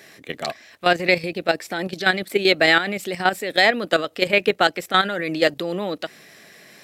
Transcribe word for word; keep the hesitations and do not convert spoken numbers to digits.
वाज़ेह रहे कि पाकिस्तान की जानिब से ये बयान इस लिहाज से गैर मुतवक्के है कि पाकिस्तान और इंडिया दोनों